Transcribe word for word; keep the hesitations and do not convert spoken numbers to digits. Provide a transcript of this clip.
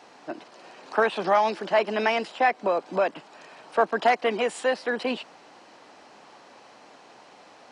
Chris was wrong for taking the man's checkbook, but for protecting his sisters, he